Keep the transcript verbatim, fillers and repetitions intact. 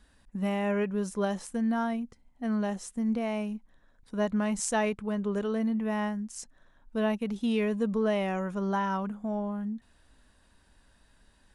There it was less than night and less than day, so that my sight went little in advance, but I could hear the blare of a loud horn.